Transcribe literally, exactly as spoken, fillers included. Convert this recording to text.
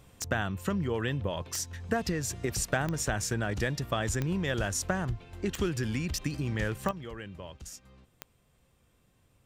spam from your inbox. That is, if Spam Assassin identifies an email as spam, it will delete the email from your inbox.